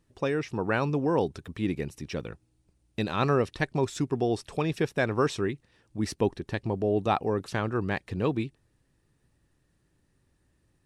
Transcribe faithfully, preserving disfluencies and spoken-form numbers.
players from around the world to compete against each other. In honor of Tecmo Super Bowl's twenty-fifth anniversary, we spoke to Tecmo Bowl dot org founder Matt Kenobi.